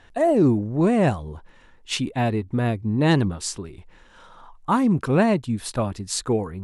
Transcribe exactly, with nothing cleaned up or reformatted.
"Oh, well," she added magnanimously, "I'm glad you've started scoring.